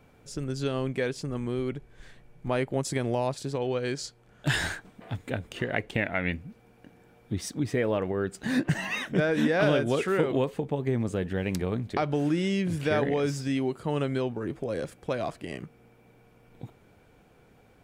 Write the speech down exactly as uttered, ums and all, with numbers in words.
us in the zone, get us in the mood. Mike once again lost as always. I'm, I'm curious. I can't. I mean, we we say a lot of words. That, yeah, like, that's what true. Fo what football game was I dreading going to? I believe that was the Wacona Millbury playoff playoff game.